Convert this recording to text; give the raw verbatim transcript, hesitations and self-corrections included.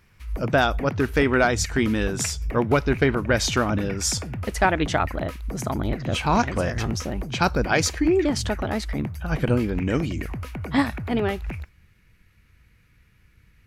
about what their favorite ice cream is or what their favorite restaurant is. It's got to be chocolate. That's the only chocolate. Answer, honestly. Chocolate ice cream? Yes, chocolate ice cream. I like I don't even know you. Anyway.